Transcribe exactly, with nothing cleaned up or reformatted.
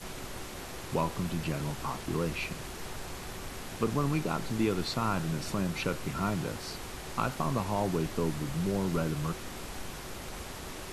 Welcome to general population. But when we got to the other side and it slammed shut behind us, I found the hallway filled with more red emergency.